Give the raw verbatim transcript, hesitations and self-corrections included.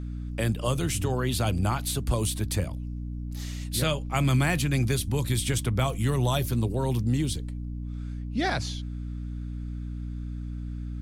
and other stories I'm not supposed to tell. So yep. I'm imagining this book is just about your life in the world of music. Yes.